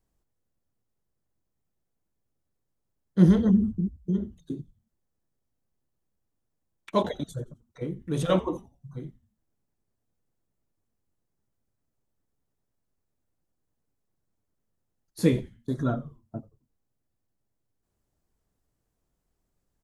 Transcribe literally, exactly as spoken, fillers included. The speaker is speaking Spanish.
Ujú, ujú, ujú, sí. Ok, exacto, ok. Lo hicieron por... ok. Sí, sí, claro.